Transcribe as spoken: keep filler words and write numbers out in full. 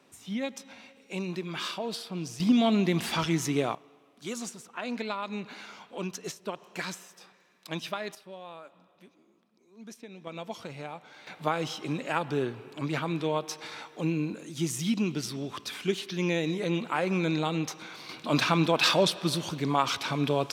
passiert in dem Haus von Simon, dem Pharisäer. Jesus ist eingeladen und ist dort Gast. Und ich war jetzt vor ein bisschen über einer Woche her, war ich in Erbil und wir haben dort Jesiden besucht, Flüchtlinge in ihrem eigenen Land und haben dort Hausbesuche gemacht, haben dort